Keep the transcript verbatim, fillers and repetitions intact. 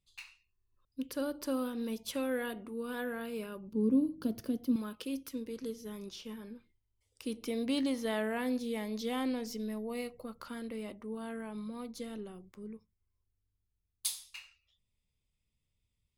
Mtoto amechora duara ya buluu katikati mwa kiti mbili za njano. Kiti mbili za rangi ya njano zimewekwa kando ya duara moja la buluu.